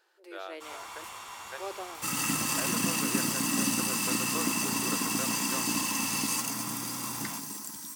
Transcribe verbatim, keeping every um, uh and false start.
движение. Да. Вот оно. Это тоже, я хочу сказать, что это тоже культура, когда мы идем